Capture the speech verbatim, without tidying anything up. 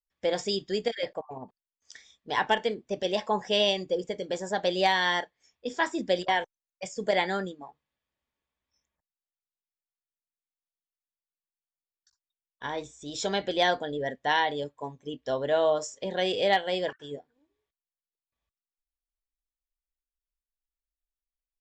Pero sí, Twitter es como, me- aparte te peleas con gente, ¿viste? Te empezás a pelear. Es fácil pelear, es súper anónimo. Ay, sí, yo me he peleado con libertarios, con Crypto Bros. Es re- era re divertido.